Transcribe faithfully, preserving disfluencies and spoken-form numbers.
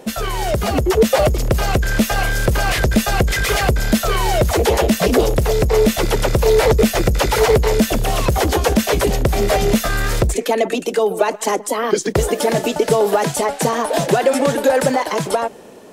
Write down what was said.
The kind of beat that go rat-ta-ta. It's the kind of beat that go rat-ta-ta. Why don't rude girl when I act rap?